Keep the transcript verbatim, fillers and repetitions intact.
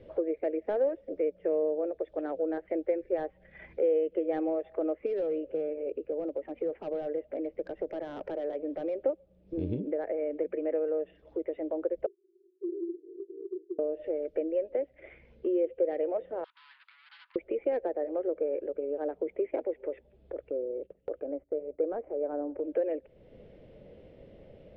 judicializados. De hecho, bueno, pues con algunas sentencias eh, que ya hemos conocido y que, y que bueno, pues han sido favorables en este caso para, para el ayuntamiento, uh-huh. de, eh, del primero de los juicios en concreto, los eh, pendientes, y esperaremos a justicia, acataremos lo que lo que diga la justicia, pues pues porque porque en este tema se ha llegado a un punto en el que